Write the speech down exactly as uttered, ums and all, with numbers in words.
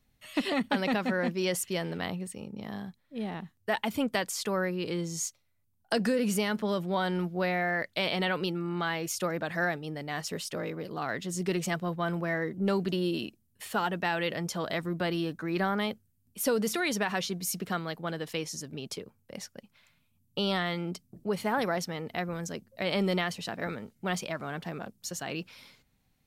on the cover of E S P N, the magazine. Yeah. Yeah. That, I think that story is a good example of one where, and I don't mean my story about her, I mean the Nassar story writ large, is a good example of one where nobody thought about it until everybody agreed on it. So the story is about how she's become like one of the faces of Me Too, basically. And with Aly Raisman, everyone's like, and the Nassar stuff, everyone, when I say everyone, I'm talking about society.